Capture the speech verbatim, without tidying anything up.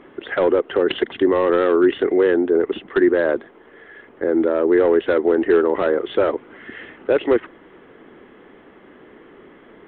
It's held up to our sixty mile an hour recent wind, and it was pretty bad. And uh, we always have wind here in Ohio. So that's my